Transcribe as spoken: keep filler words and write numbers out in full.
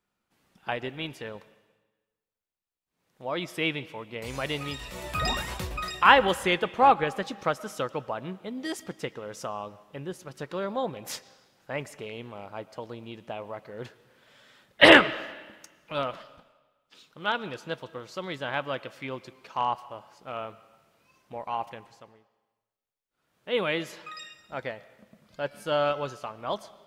I didn't mean to. What are you saving for, game? I didn't mean to. I will save the progress that you press the circle button in this particular song, in this particular moment. Thanks, game. Uh, I totally needed that record. uh, I'm not having the sniffles, but for some reason I have like a feel to cough uh, uh, more often for some reason. Anyways, okay. Let's, uh, what's the song? Melt?